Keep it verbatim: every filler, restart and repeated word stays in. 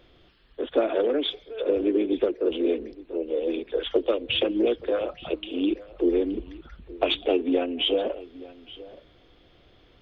Està, llavors li vaig dir al president, escolta, em sembla que aquí podem estalviar-nos